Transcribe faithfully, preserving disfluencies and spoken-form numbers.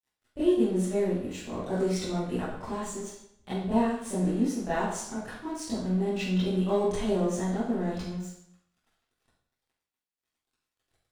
Bathing is very usual, at least among the upper classes, and baths and the use of baths are constantly mentioned in the old tales and other writings.